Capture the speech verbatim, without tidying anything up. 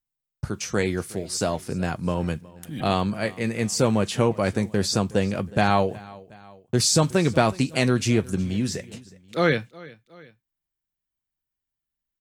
portray your full self in that moment. Um, I, and, and So Much Hope, I think there's something about, there's something about the energy of the music. Oh yeah. Oh yeah.